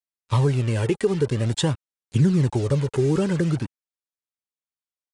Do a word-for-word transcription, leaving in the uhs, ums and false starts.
அவள் என்னை அடிக்க வந்ததை நினைச்சா இன்னும் எனக்கு உடம்பு பூரா நடுங்குது.